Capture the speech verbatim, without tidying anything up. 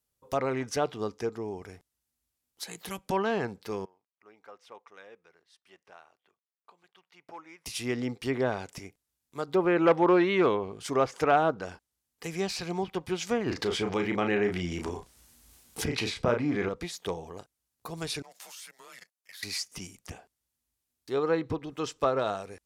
paralizzato dal terrore. «Sei troppo lento», lo incalzò Kleber, spietato, «come tutti i politici e gli impiegati. Ma dove lavoro io, sulla strada, devi essere molto più svelto se vuoi rimanere vivo». Fece sparire la pistola come se non fosse mai esistita. «Ti avrei potuto sparare»,